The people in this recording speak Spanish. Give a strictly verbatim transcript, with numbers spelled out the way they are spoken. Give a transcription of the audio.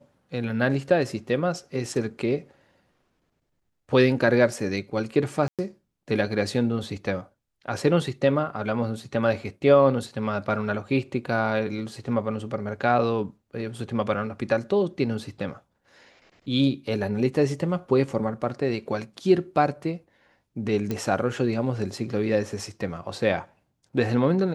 el analista de sistemas es el que puede encargarse de cualquier fase de la creación de un sistema. Hacer un sistema, hablamos de un sistema de gestión, un sistema para una logística, un sistema para un supermercado, un sistema para un hospital, todo tiene un sistema. Y el analista de sistemas puede formar parte de cualquier parte del desarrollo, digamos, del ciclo de vida de ese sistema. O sea, desde el momento en